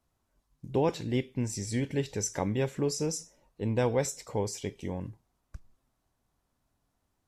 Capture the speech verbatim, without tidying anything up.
Dort lebten sie südlich des Gambia-Flusses in der West-Coast-Region.